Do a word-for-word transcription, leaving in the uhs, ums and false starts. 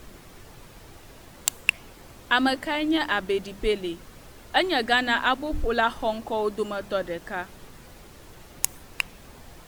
Ame kae nye Abedi Pele. Enye Ghana aboƒola xɔŋkɔwo dometɔ ɖeka.